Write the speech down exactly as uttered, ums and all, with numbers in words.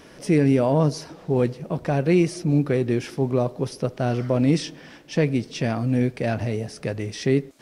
Célja az, hogy akár rész munkaidős foglalkoztatásban is segítse a nők elhelyezkedését.